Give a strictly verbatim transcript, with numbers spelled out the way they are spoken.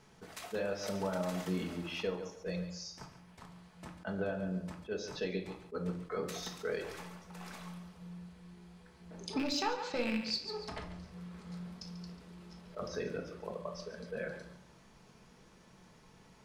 there somewhere on the shelf things, and then just take it when it goes straight. On the shelf things? I'll say that's what was in there.